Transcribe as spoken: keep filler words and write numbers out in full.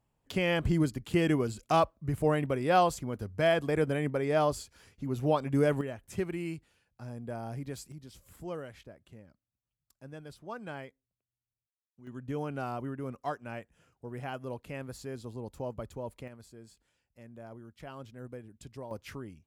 camp. He was the kid who was up before anybody else. He went to bed later than anybody else. He was wanting to do every activity, and uh, he just he just flourished at camp. And then this one night, we were doing uh, we were doing art night where we had little canvases, those little twelve by twelve canvases, and uh, we were challenging everybody to, to draw a tree.